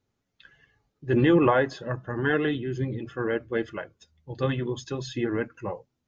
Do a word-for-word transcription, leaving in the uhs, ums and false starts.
The new lights are primarily using infrared wavelength, although you will still see a red glow.